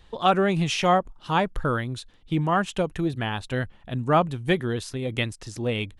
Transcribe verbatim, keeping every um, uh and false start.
Uttering his sharp, high purrings, he marched up to his master and rubbed vigorously against his leg,